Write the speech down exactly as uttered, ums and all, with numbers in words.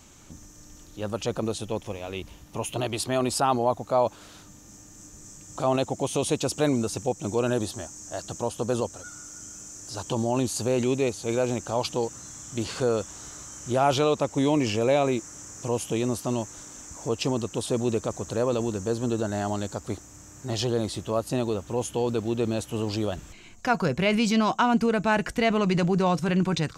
Jedva čekam da se to otvori, ali prosto ne bi smeo ni sam ovako kao kao neko ko se osjeća spremnim da se popne gore, ne bi smeo. Eto, prosto bez opreme. Zato molim sve ljude, sve građane, kao što bih ja želeo, tako i oni žele, ali prosto jednostavno hoćemo da to sve bude kako treba, da bude bezbedno i da nemamo nekakvih neželjenih situacija, nego da prosto ovde bude mesto za uživanje. Kako je predviđeno, Avantura park trebalo bi da bude otvoren početkom